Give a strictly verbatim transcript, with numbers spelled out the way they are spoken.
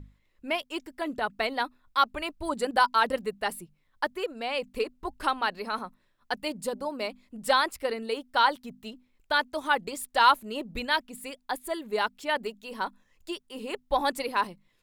ਮੈਂ ਇੱਕ ਘੰਟਾ ਪਹਿਲਾਂ ਆਪਣੇ ਭੋਜਨ ਦਾ ਆਰਡਰ ਦਿੱਤਾ ਸੀ, ਅਤੇ ਮੈਂ ਇੱਥੇ ਭੁੱਖਾ ਮਰ ਰਿਹਾ ਹਾਂ, ਅਤੇ ਜਦੋਂ ਮੈਂ ਜਾਂਚ ਕਰਨ ਲਈ ਕਾਲ ਕੀਤੀ ਤਾਂ ਤੁਹਾਡੇ ਸਟਾਫ ਨੇ ਬਿਨਾਂ ਕਿਸੇ ਅਸਲ ਵਿਆਖਿਆ ਦੇ ਕਿਹਾ ਕੀ ਇਹ ਪਹੁੰਚ ਰਿਹਾ ਹੈ।